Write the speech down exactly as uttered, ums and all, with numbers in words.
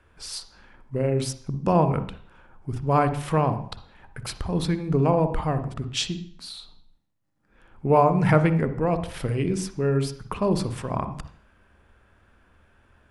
wears a bonnet with white front, exposing the lower part of the cheeks. One having a broad face wears a closer front.